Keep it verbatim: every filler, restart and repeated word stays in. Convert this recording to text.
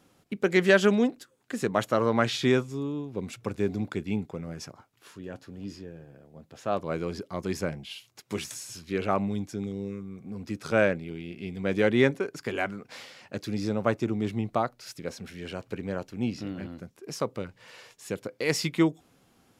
E para quem viaja muito, quer dizer, mais tarde ou mais cedo, vamos perdendo um bocadinho, quando não é, sei lá, fui à Tunísia o ano passado, há dois, há dois anos, depois de viajar muito no, no Mediterrâneo e, e no Médio Oriente, se calhar a Tunísia não vai ter o mesmo impacto se tivéssemos viajado primeiro à Tunísia, uhum. não é? Portanto, é só para... Certo, é assim que eu